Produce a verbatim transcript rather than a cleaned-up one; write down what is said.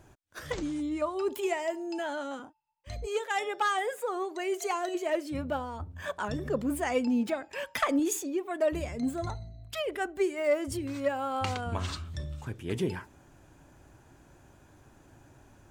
哎呦天哪！你还是把俺送回乡下去吧，俺可不在你这儿看你媳妇的脸子了，这个别去呀！妈，快别这样。